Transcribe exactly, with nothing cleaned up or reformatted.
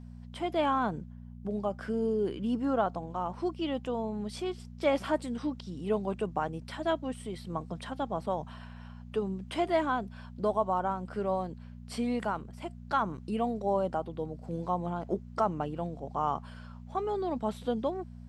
최대한 뭔가 그 리뷰라던가 후기를 좀 실제 사진 후기 이런 걸 좀 많이 찾아볼 수 있을 만큼 찾아봐서 좀 최대한 너가 말한 그런 질감, 색감 이런 거에 나도 너무 공감을 한 옷감 막 이런 거가 화면으로 봤을 땐 너무